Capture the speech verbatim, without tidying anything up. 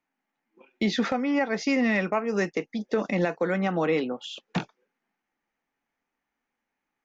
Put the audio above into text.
Y su familia residen en el barrio de Tepito en la colonia Morelos.